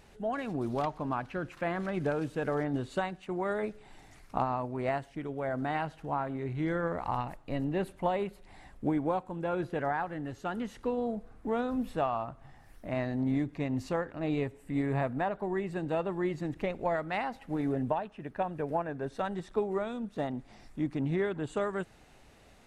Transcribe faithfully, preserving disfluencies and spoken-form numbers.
Morning, we welcome our church family, those that are in the sanctuary. Uh, we ask you to wear masks while you're here uh, in this place. We welcome those that are out in the Sunday school rooms, uh, and you can certainly, if you have medical reasons, other reasons, can't wear a mask, we invite you to come to one of the Sunday school rooms and you can hear the service.